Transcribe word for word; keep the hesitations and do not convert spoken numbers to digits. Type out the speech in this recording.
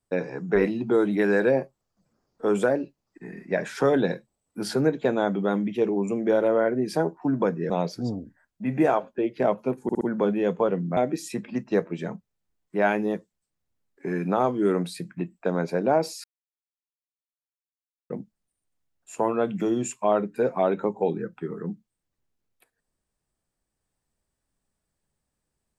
e, belli bölgelere özel, e, yani şöyle ısınırken abi ben bir kere uzun bir ara verdiysem full body nasıl? Hmm. Bir, bir hafta iki hafta full body yaparım. Ben abi split yapacağım. Yani e, ne yapıyorum splitte mesela? Sonra göğüs artı arka kol yapıyorum.